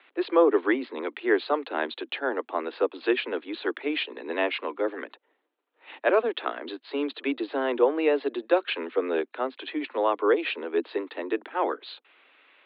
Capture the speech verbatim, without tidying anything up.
This mode of reasoning appears sometimes to turn upon the supposition of usurpation in the national government. At other times, it seems to be designed only as a deduction from the constitutional operation of its intended powers.